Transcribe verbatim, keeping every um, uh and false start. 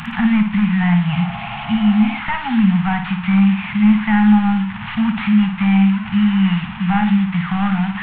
а не признание. И не само минувачите, не само учените и важните хора